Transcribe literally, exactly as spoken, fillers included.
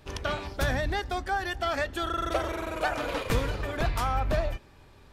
पहने तो करता है चुर्र।